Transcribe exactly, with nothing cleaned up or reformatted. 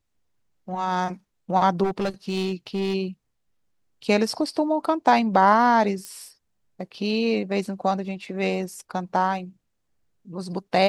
uma, uma dupla aqui que, que eles costumam cantar em bares. Aqui, de vez em quando, a gente vê eles cantar em, nos botecos.